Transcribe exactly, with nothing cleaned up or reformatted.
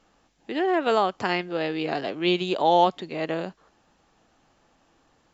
we don't have a lot of time where we are like really all together